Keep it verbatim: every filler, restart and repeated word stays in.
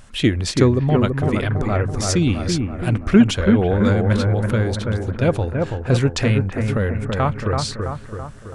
Neptune is still the monarch of the Empire of the Seas, and Pluto, although metamorphosed into the devil, has retained the throne of Tartarus.